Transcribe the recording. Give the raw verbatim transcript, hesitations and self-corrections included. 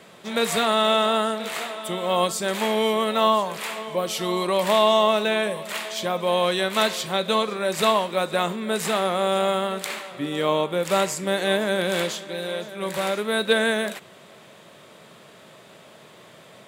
بزن تو آسمونا با شور و حال شبای مشهد و رضا قدم بزن، بیا به بزم عشقت رو پر بده.